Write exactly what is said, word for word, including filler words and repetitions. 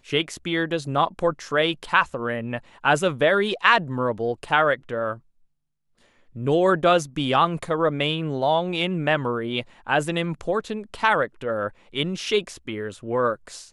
Shakespeare does not portray Catherine as a very admirable character. Nor does Bianca remain long in memory as an important character in Shakespeare's works.